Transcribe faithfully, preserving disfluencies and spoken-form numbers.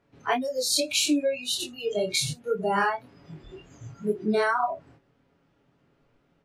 I know the six shooter used to be like super bad, but now